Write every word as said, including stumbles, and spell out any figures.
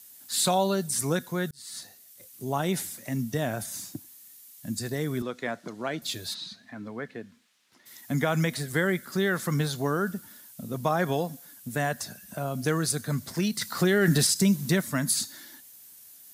solids, liquids, life and death. And today we look at the righteous and the wicked. And God makes it very clear from his word, the Bible, that uh, there is a complete, clear, and distinct difference